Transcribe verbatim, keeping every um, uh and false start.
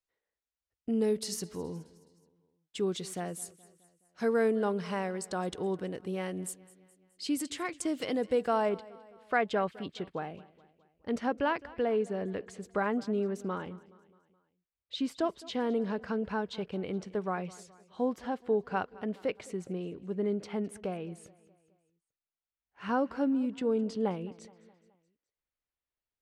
Noticeable, Georgia says. Her own long hair is dyed auburn at the ends. She's attractive in a big-eyed, fragile-featured way, and her black blazer looks as brand new as mine. She stops churning her kung pao chicken into the rice, holds her fork up and fixes me with an intense gaze. How come you joined late?